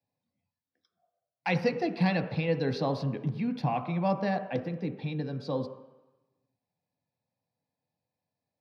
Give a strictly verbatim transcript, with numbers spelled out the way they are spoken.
I think they kind of painted themselves into you talking about that. I think they painted themselves